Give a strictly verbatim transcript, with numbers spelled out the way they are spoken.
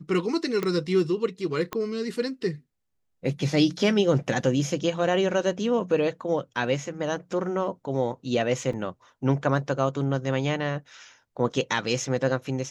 Pero ¿cómo tenés el rotativo tú? Porque igual es como medio diferente. Es que sabéis que mi contrato dice que es horario rotativo, pero es como a veces me dan turno como y a veces no. Nunca me han tocado turnos de mañana, como que a veces me tocan fin de